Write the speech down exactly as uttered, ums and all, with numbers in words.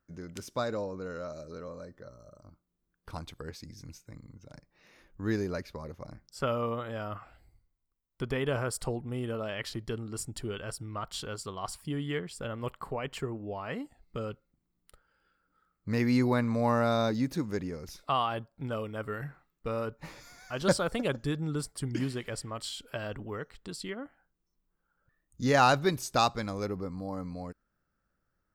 dude, despite all their uh, little like uh, controversies and things, I really like Spotify. So yeah, the data has told me that I actually didn't listen to it as much as the last few years, and I'm not quite sure why, but maybe you went more uh, YouTube videos. Oh, I no, never. But I just I think I didn't listen to music as much at work this year. Yeah, I've been stopping a little bit more and more.